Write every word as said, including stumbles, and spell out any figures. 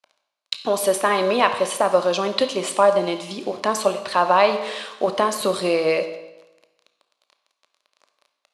on se sent aimé, après ça, ça va rejoindre toutes les sphères de notre vie, autant sur le travail, autant sur... Euh,